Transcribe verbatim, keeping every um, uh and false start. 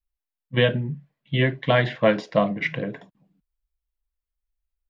werden hier gleichfalls dargestellt.